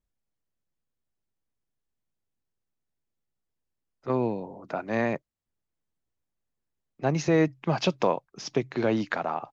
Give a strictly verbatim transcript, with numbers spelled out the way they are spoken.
そうだね。何せ、まあちょっとスペックがいいから、